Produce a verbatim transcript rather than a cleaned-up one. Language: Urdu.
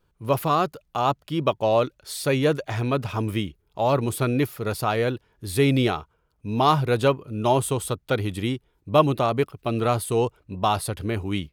وفات آپ کی بقول سید احمد حموی اور مصنف رسائل زینیہ ماہ رجب نو سو ستر ہجری بمطابق پندرہ سو باسٹھ میں ہوئی.